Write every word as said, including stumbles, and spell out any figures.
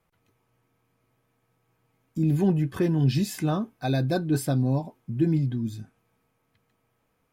Ils vont du prénom Ghislain à la date de sa mort, deux mille douze.